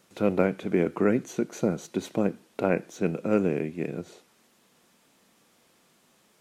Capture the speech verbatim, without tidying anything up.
turned out to be a great success despite doubts in earlier years.